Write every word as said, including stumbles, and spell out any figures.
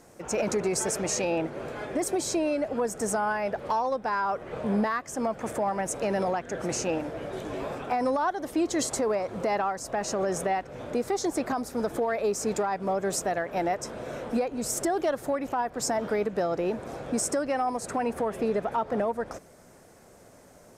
To introduce this machine. This machine was designed all about maximum performance in an electric machine. And a lot of the features to it that are special is that the efficiency comes from the four A C drive motors that are in it, yet you still get a forty-five percent gradability, you still get almost twenty-four feet of up and over